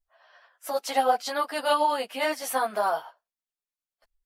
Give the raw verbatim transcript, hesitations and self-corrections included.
そちらは血の気が多い刑事さんだ。